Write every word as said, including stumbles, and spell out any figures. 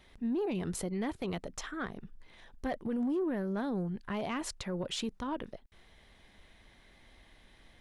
Miriam said nothing at the time, but when we were alone, I asked her what she thought of it.